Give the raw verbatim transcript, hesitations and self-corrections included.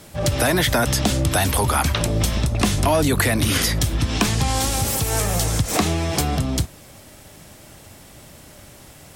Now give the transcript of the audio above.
Deine Stadt, dein Programm. All you can eat.